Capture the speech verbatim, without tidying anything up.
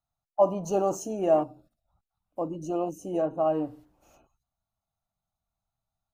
O di gelosia, o di gelosia, sai.